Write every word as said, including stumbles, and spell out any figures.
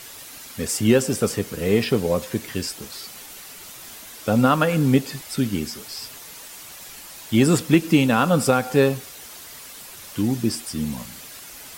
Messias ist das hebräische Wort für Christus. Dann nahm er ihn mit zu Jesus. Jesus blickte ihn an und sagte: Du bist Simon,